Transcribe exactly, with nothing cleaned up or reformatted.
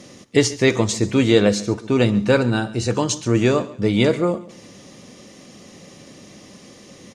Este constituye la estructura interna y se construyó de hierro